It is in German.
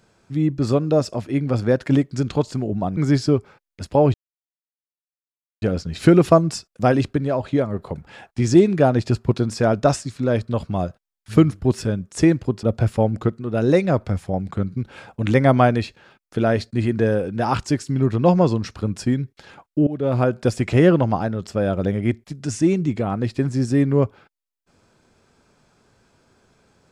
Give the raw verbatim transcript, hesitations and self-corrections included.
wie besonders auf irgendwas Wert gelegt und sind trotzdem oben an. Sich so, das brauche ich ja alles nicht. Firlefanz, weil ich bin ja auch hier angekommen. Die sehen gar nicht das Potenzial, dass sie vielleicht nochmal fünf Prozent, zehn Prozent performen könnten oder länger performen könnten. Und länger meine ich, vielleicht nicht in der, in der achtzigsten Minute nochmal so einen Sprint ziehen oder halt, dass die Karriere nochmal ein oder zwei Jahre länger geht. Das sehen die gar nicht, denn sie sehen nur,